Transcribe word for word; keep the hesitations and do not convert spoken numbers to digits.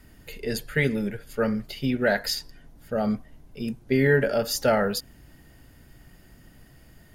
Is Prelude from T-Rex from A Beard of Stars.